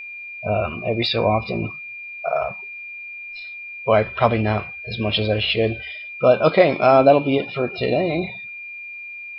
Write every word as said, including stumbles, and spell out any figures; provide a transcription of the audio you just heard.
um, every so often. Uh, or probably not as much as I should. But okay, uh, that'll be it for today.